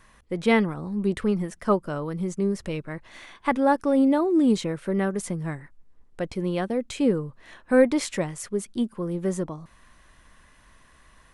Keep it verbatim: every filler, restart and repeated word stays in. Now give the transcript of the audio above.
The general, between his cocoa and his newspaper, had luckily no leisure for noticing her, but to the other two her distress was equally visible.